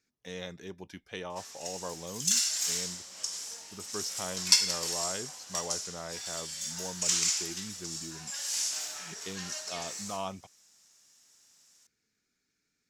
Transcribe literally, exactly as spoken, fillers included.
and able to pay off all of our loans. And for the first time in our lives, my wife and I have more money in savings than we do in, in uh, non